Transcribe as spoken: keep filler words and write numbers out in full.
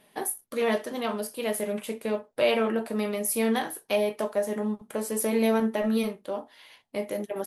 Primero tendríamos que ir a hacer un chequeo, pero lo que me mencionas, eh, toca hacer un proceso de levantamiento. eh, tendremos